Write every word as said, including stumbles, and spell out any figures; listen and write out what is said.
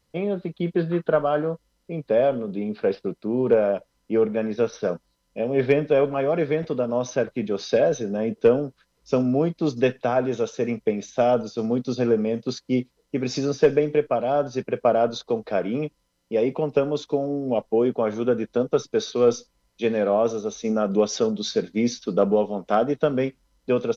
em as equipes de trabalho interno, de infraestrutura e organização. É um evento, é o maior evento da nossa arquidiocese, né? Então, são muitos detalhes a serem pensados, são muitos elementos que, que precisam ser bem preparados e preparados com carinho. E aí contamos com o apoio, com a ajuda de tantas pessoas generosas assim na doação do serviço, da boa vontade e também de outras